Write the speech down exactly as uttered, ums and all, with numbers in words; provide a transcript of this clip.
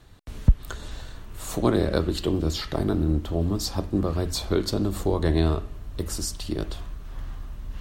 Vor der Errichtung des steinernen Turmes hatten bereits hölzerne Vorgänger existiert.